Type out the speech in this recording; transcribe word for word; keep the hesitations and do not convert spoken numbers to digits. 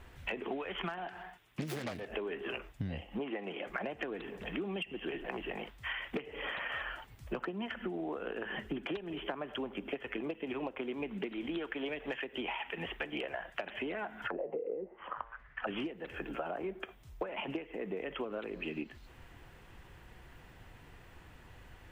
هو اسمها ميزانية التوازن. ميزانية معناها توازن، اليوم مش متوازنة ميزانية. لو كان ناخذوا الكلام اللي استعملته انت ثلاثة كلمات اللي هما كلمات دليلية وكلمات مفاتيح بالنسبة لي أنا: ترفيع في الأداءات، زيادة في الضرائب، وإحداث أداءات وضرائب جديدة.